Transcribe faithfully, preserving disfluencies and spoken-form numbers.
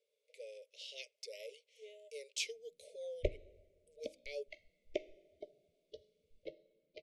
a hot day, yeah. and to record without